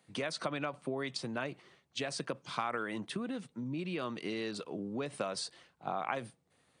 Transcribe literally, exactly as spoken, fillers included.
Guest coming up for you tonight, Jessica Potter, intuitive medium, is with us. Uh, I've